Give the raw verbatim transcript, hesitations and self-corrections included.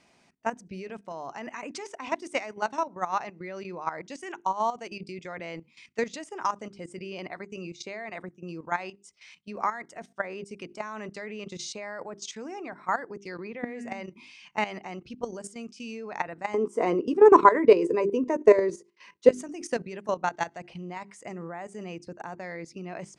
That's beautiful, and I just I have to say, I love how raw and real you are, just in all that you do, Jordan. There's just an authenticity in everything you share and everything you write. You aren't afraid to get down and dirty and just share what's truly on your heart with your readers Mhm. and and and people listening to you at events and even on the harder days. And I think that there's just something so beautiful about that that connects and resonates with others, you know,